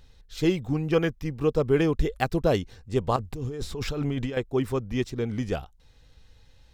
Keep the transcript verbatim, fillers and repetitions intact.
সেই গুঞ্জনের তীব্রতা বেড়ে ওঠে এতটাই যে বাধ্য হয়ে সোশ্যাল মিডিয়ায় কৈফিয়ত দিয়েছিলেন লিজা